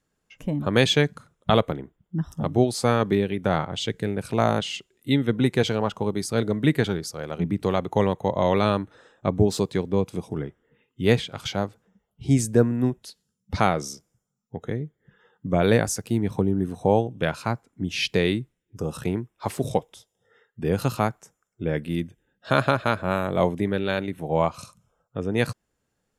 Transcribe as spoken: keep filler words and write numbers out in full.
כן. המשק על הפנים. נכון. הבורסה בירידה, השקל נחלש, עם ובלי קשר למה שקורה בישראל, גם בלי קשר לישראל, הריבית עולה בכל העולם, הבורסות יורדות וכו'. יש עכשיו הזדמנות פז, אוקיי? בעלי עסקים יכולים לבחור באחת משתי דרכים הפוכות. דרך אחת, להגיד, הא הא הא, לעובדים אין לאן לברוח. אז אני